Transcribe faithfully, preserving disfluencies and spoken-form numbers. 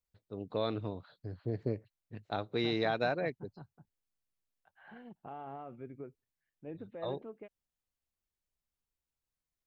तुम कौन हो? आपको ये याद आ रहा है कुछ? हाँ हाँ बिल्कुल। नहीं तो पहले आओ। तो क्या।